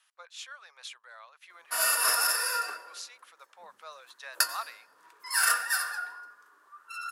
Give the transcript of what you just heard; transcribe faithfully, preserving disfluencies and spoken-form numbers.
But surely, Mister Barrel, if you inherit the money, you will seek for the poor fellow's dead body.